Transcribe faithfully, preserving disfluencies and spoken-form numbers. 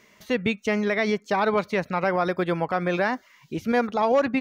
सबसे big change लगा ये चार वर्षीय स्नातक वाले को जो मौका मिल रहा है, इसमें मतलब और भी